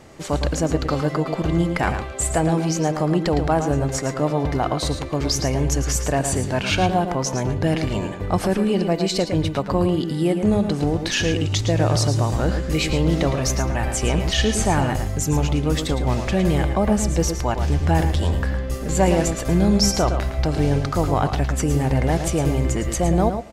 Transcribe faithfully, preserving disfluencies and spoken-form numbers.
Od zabytkowego kurnika. Stanowi znakomitą bazę noclegową dla osób korzystających z trasy Warszawa-Poznań-Berlin. Oferuje dwadzieścia pięć pokoi jedno-, dwu-, trzy- i czteroosobowych, wyśmienitą restaurację, trzy sale z możliwością łączenia oraz bezpłatny parking. Zajazd non-stop to wyjątkowo atrakcyjna relacja między ceną